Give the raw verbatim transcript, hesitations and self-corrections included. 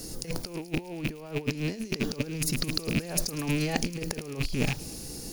Héctor Hugo Ulloa Godínez, director del Instituto de Astronomía y Meteorología.